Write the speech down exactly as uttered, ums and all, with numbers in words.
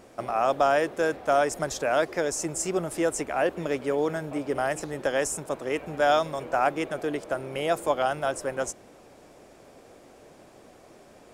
arbeitet, da ist man stärker. Es sind siebenundvierzig Alpenregionen, die gemeinsam Interessen vertreten werden und da geht natürlich dann mehr voran, als wenn das